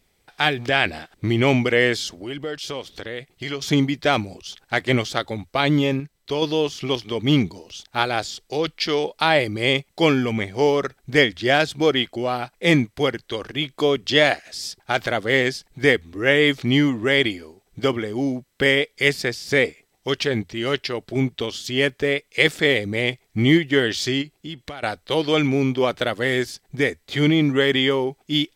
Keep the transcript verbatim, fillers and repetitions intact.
Aldana. Mi nombre es Wilbert Sostre y los invitamos a que nos acompañen todos los domingos a las ocho a eme con lo mejor del jazz boricua en Puerto Rico Jazz a través de Brave New Radio W P S C ochenta y ocho punto siete F M New Jersey y para todo el mundo a través de Tuning Radio y